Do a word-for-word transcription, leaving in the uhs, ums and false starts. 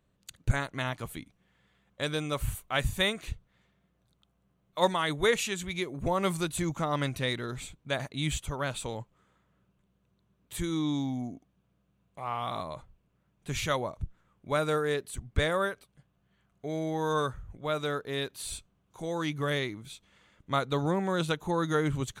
Pat McAfee. And then the f- I think, or my wish is we get one of the two commentators that used to wrestle to uh, to show up. Whether it's Barrett or whether it's Corey Graves. My, the rumor is that Corey Graves was